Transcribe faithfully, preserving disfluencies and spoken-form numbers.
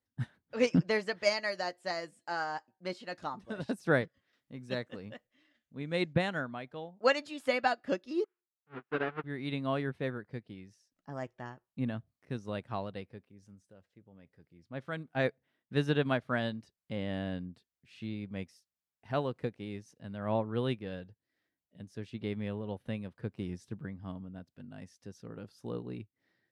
Wait, there's a banner that says uh, mission accomplished. That's right. Exactly. We made banner, Michael. What did you say about cookies? That I hope you're eating all your favorite cookies. I like that. You know, because like holiday cookies and stuff, people make cookies. My friend, I visited my friend, and she makes hella cookies, and they're all really good. And so she gave me a little thing of cookies to bring home, and that's been nice to sort of slowly